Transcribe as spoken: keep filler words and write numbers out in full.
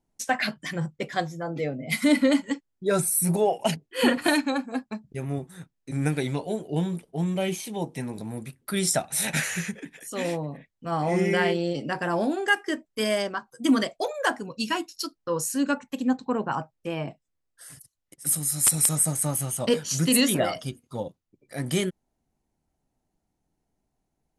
したかったなって感じなんだよね。いや、すごい。いや、もう、なんか今、オン、オン、オンライン志望っていうのがもうびっくりした。そう。まあ、音へえ。大。だから音楽って、まあ、でもね、音楽も意外とちょっと数学的なところがあって、そうそうそうそうそうそうそうそえ、う。知って物理がるそれ？結構、あ弦